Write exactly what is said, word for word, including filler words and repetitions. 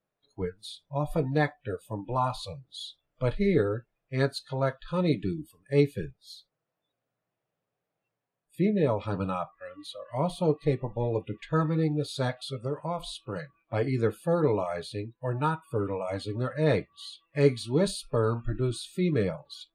liquids often nectar from blossoms, but here ants collect honeydew from aphids. Female hymenopterans are also capable of determining the sex of their offspring by either fertilizing or not fertilizing their eggs. Eggs with sperm produce females,